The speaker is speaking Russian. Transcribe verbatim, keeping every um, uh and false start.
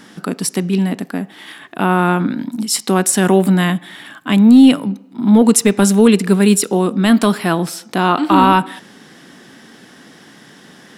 какая-то стабильная такая э, ситуация, ровная, они могут себе позволить говорить о mental health, да, угу. о